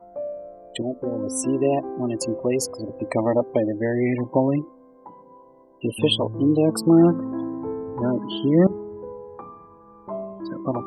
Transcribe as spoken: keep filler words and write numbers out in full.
You won't be able to see that when it's in place because it'll be covered up by the variator pulley. The official index mark right here. It's a little